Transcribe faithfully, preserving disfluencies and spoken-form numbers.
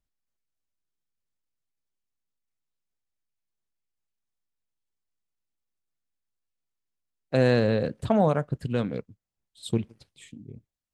Ee, tam olarak hatırlamıyorum. Solid düşündüğüm.